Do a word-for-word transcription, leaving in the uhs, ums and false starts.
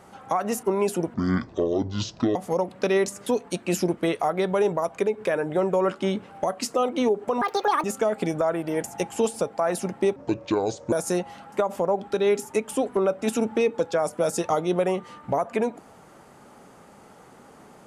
आज इस उन्नीस रुपये आज इसका फरोख्त रेट सौ इक्कीस रुपये। आगे बढ़े, बात करें कैनेडियन डॉलर की। पाकिस्तान की ओपन जिसका खरीदारी रेट एक सौ सत्ताईस रुपये पचास पैसे, इसका फरोख्त रेट एक सौ उनतीस रुपये पचास पैसे। आगे बढ़े, बात करें